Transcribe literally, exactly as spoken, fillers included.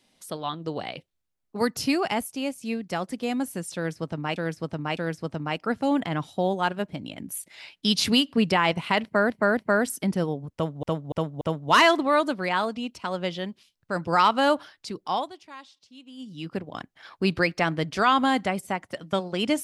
along the way. We're two S D S U Delta Gamma sisters with a miters with a miters with a microphone and a whole lot of opinions. Each week, we dive head first, first, first into the, the, the, the wild world of reality television, from Bravo to all the trash T V you could want. We break down the drama, dissect the latest